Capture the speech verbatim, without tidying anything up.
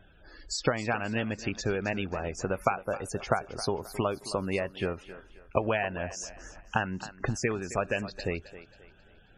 strange anonymity to him anyway. So the fact that it's a track that sort of floats on the edge of awareness and conceals its identity